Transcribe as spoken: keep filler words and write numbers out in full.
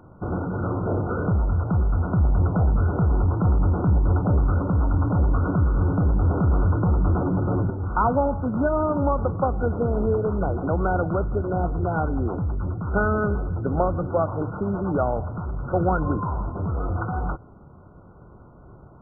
I want the young motherfuckers in here tonight, no matter what your nationality is. Turn the motherfucking T V off for one week.